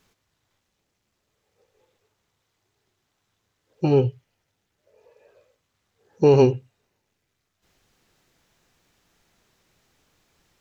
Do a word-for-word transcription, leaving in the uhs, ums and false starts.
हुँ। हुँ, हुँ।